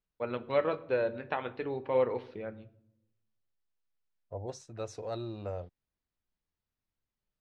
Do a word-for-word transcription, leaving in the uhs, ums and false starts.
ولا مجرد ان انت عملت له باور اوف يعني؟ فبص، ده سؤال